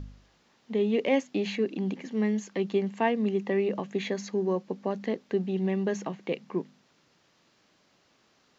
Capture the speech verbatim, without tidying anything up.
the U S issued indictments against five military officials who were purported to be members of that group